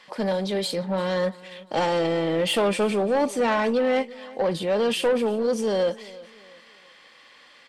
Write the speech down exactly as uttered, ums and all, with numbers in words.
可能就喜欢，呃，收拾收拾屋子啊，因为我觉得收拾屋子